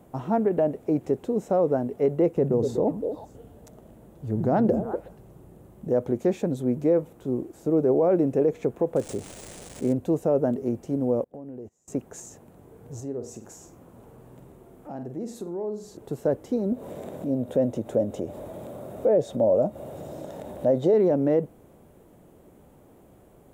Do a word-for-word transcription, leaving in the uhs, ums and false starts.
one hundred eighty-two thousand a decade or so. Uganda, the applications we gave to through the World Intellectual Property in two thousand eighteen were only six hundred six. And this rose to thirteen in twenty twenty. Very small. Huh? Nigeria made